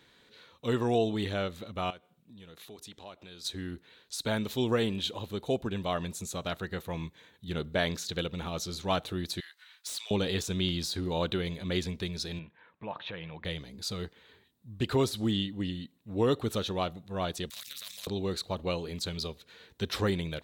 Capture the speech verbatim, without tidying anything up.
Overall, we have about you know forty partners who span the full range of the corporate environments in South Africa, from you know banks, development houses, right through to smaller S M Es who are doing amazing things in blockchain or gaming. So because we we work with such a wide variety of partners, our model works quite well in terms of the training that